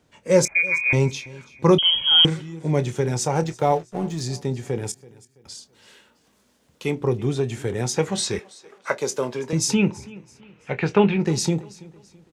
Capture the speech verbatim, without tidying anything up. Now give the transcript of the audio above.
é simplesmente produzir uma diferença radical onde existem diferenças. Quem produz a diferença é você. A questão trinta e cinco. A questão trinta e cinco